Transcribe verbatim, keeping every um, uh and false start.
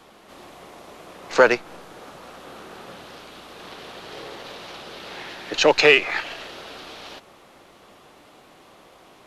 Freddie? It's okay.